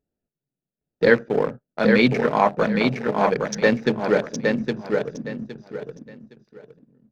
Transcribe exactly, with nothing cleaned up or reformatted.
Therefore, a Therefore, major opera, a major opera, expensive dress, expensive dress, expensive dress.